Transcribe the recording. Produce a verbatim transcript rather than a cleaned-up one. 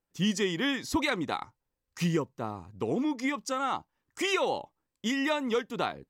디제이를 소개합니다. 귀엽다. 너무 귀엽잖아. 귀여워. 일 년 열두 달